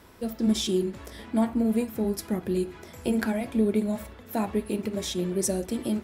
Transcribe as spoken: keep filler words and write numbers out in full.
of the machine, not moving folds properly, incorrect loading of fabric into machine resulting in